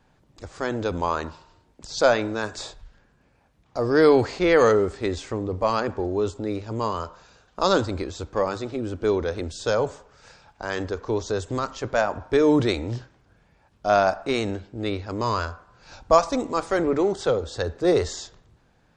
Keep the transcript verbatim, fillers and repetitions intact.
a friend of mine saying that a real hero of his from the Bible was Nehemiah. I don't think it was surprising. He was a builder himself. And, of course, there's much about building uh, in Nehemiah. But I think my friend would also have said this,